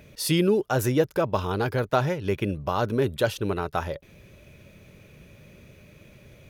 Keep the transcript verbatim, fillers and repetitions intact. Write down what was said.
سینو اذیت کا بہانہ کرتا ہے لیکن بعد میں جشن مناتا ہے۔